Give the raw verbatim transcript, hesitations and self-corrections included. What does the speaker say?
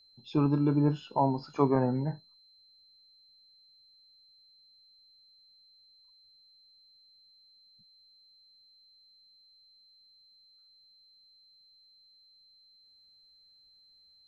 Sürdürülebilir olması çok önemli.